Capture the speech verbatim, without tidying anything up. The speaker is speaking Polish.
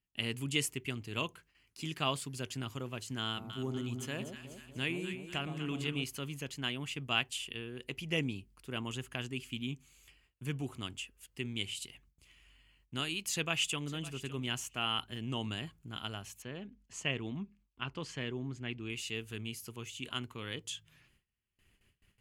dwudziesty piąty rok, kilka osób zaczyna chorować na błonnicę, no i tam ludzie miejscowi zaczynają się bać epidemii, która może w każdej chwili wybuchnąć w tym mieście. No i trzeba ściągnąć do tego miasta Nome na Alasce serum, a to serum znajduje się w miejscowości Anchorage.